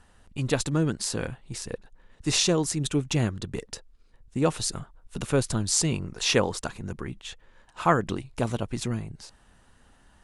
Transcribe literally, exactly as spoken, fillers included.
"In just a moment, sir," he said. "This shell seems to have jammed a bit." The officer, for the first time seeing the shell stuck in the breech, hurriedly gathered up his reins.